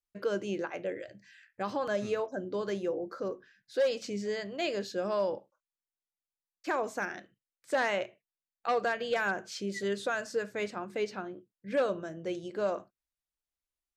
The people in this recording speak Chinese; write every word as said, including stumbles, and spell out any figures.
各地来的人，然后呢也有很多的游客，所以其实那个时候跳伞在澳大利亚其实算是非常非常热门的一个